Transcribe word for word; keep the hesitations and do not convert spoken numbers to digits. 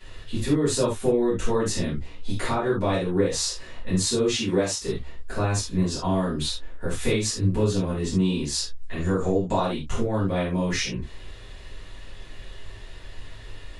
She threw herself forward towards him. He caught her by the wrists, and so she rested, clasped in his arms, her face and bosom on his knees, and her whole body torn by emotion.